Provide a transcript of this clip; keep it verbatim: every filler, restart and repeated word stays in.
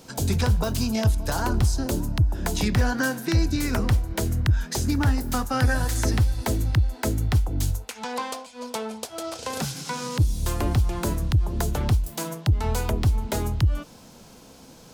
Ты как богиня в танце, тебя на видео снимает папарацци.